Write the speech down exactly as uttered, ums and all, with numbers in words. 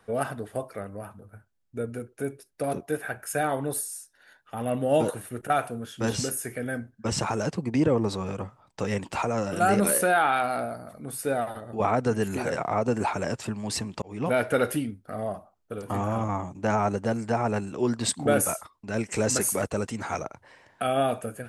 لوحده فقرة لوحده ده ده, ده, ده تقعد تضحك ساعة ونص على ب- المواقف بتاعته، مش مش بس بس كلام. بس حلقاته كبيرة ولا صغيرة؟ طيب يعني الحلقة اللي لا، نص هي، ساعة نص ساعة وعدد الح... بالكتير. عدد الحلقات في الموسم طويلة؟ لا، تلاتين، اه تلاتين حلقة. اه، ده على ده ده على الاولد سكول بقى، بس ده الكلاسيك بقى بس ثلاثين حلقة. اه تلاتين